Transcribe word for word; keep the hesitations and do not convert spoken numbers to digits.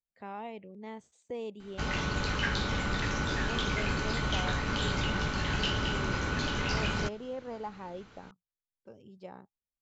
acaba de ver una serie, entonces estaba como viendo una serie relajadita to- y ya.